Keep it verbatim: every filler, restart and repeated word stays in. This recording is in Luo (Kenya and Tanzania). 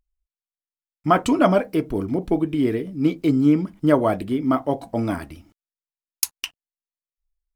Matunda mar apple mopog diere ni e nyim nyawadgi ma ok ong'adi.